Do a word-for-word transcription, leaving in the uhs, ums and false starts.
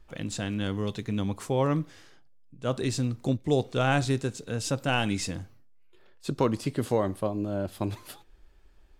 en zijn uh, World Economic Forum. Dat is een complot. Daar zit het uh, satanische. Het is een politieke vorm van, uh, van,